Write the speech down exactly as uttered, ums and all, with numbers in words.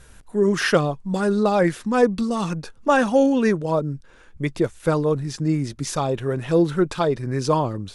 "Grusha, my life, my blood, my holy one!" Mitya fell on his knees beside her and held her tight in his arms.